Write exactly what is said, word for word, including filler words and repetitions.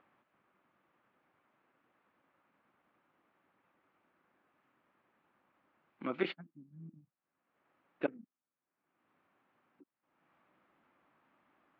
ما فيش حد كان